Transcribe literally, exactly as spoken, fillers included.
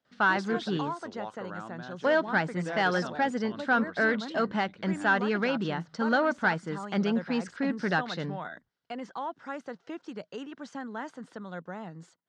five rupees. Oil prices fell as President Trump urged OPEC and Saudi Arabia to lower prices and increase crude production. And is all priced at fifty to eighty percent less than similar brands.